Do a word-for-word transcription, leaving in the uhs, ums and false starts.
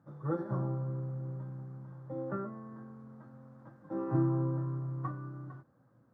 ground.